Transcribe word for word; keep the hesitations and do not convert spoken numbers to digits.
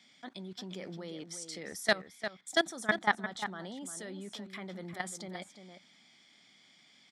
and you can get waves too. So, so stencils aren't that much money, so you can kind of invest in it